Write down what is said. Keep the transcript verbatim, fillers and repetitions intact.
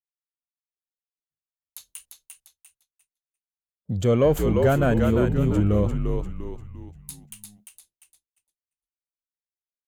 Jọ̀lọ́ọ̀fù Ghana ni ó dùn jùlọ.